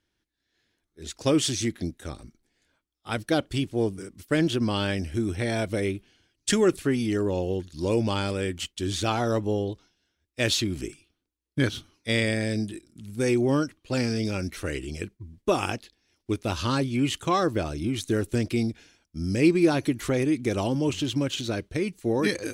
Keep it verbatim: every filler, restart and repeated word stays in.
as close as you can come. I've got people, friends of mine, who have a two or three year old, low mileage, desirable S U V. Yes. And they weren't planning on trading it, but with the high used car values, they're thinking maybe I could trade it, get almost as much as I paid for it, yeah.